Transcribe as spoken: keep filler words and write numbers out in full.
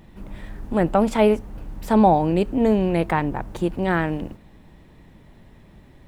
เหมือนต้องใช้สมองนิดนึงในการแบบคิดงาน